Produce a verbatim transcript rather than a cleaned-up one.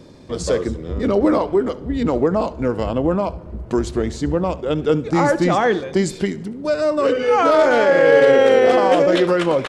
A second, yeah. you know, we're not, we're not, you know, we're not Nirvana, we're not Bruce Springsteen, we're not, and, and these, these, these people, well, I, hey. Oh, thank you very much.